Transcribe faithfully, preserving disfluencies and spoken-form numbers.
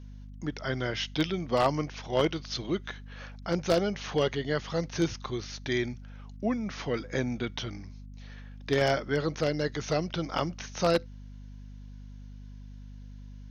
mit einer stillen, warmen Freude zurück an seinen Vorgänger Franziskus, den Unvollendeten, der während seiner gesamten Amtszeit